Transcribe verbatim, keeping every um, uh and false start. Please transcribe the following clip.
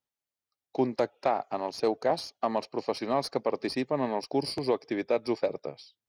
Contactar, en el seu cas, amb els professionals que participen en els cursos o activitats ofertes.